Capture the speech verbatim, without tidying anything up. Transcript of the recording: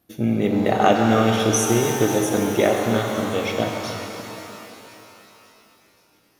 Neben der Adenauer Chaussee bewässern Gärtner von der Stadt